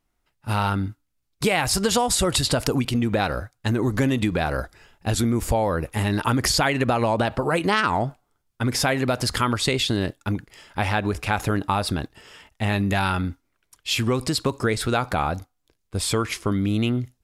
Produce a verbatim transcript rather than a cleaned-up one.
Um, yeah, so there's all sorts of stuff that we can do better and that we're going to do better as we move forward. And I'm excited about all that. But right now, I'm excited about this conversation that I'm, I had with Catherine Osment. And um, she wrote this book, Grace Without God, The Search for Meaning,